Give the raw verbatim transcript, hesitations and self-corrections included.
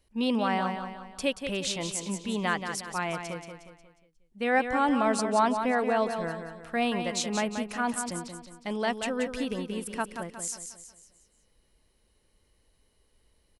Meanwhile, take patience and be not disquieted. Thereupon Marzawan farewelled her, praying that she might be constant, and left her repeating these couplets.